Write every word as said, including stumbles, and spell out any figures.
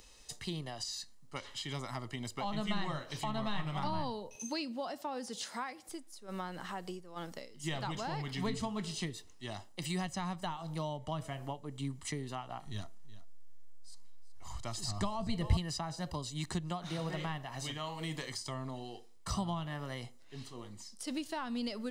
penis. But she doesn't have a penis. But on if you man. were, if you on were a man. on a man. Oh, wait, what if I was attracted to a man that had either one of those? Yeah, which work? one would you Which one would you choose? Yeah. If you had to have that on your boyfriend, what would you choose out of that? Yeah, yeah. Oh, that's It's tough. gotta be the penis-sized nipples. You could not deal with a man that has... We don't need the external... Come on, Emily. Influence. To be fair, I mean, it would